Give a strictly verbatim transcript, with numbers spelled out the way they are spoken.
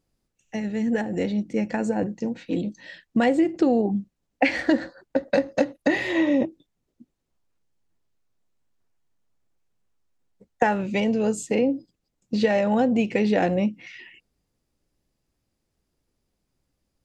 É verdade, a gente é casado e tem um filho. Mas e tu? Tá vendo você? Já é uma dica já, né?